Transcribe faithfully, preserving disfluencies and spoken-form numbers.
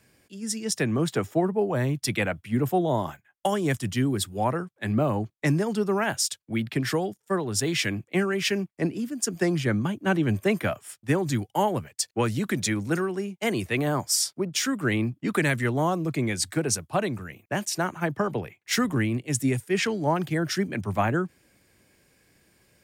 Easiest and most affordable way to get a beautiful lawn. All you have to do is water and mow, and they'll do the rest. Weed control, fertilization, aeration, and even some things you might not even think of. They'll do all of it, while you can do literally anything else. With TruGreen, you can have your lawn looking as good as a putting green. That's not hyperbole. TruGreen is the official lawn care treatment provider